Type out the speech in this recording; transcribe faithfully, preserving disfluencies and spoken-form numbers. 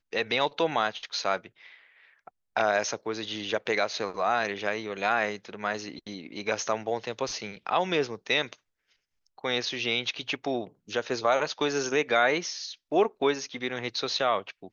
é bem automático, sabe? Ah, essa coisa de já pegar o celular, e já ir olhar e tudo mais e, e gastar um bom tempo assim. Ao mesmo tempo, conheço gente que, tipo, já fez várias coisas legais por coisas que viram em rede social. Tipo,